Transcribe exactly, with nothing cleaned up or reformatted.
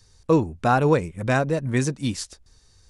Oh, by the way, about that visit east.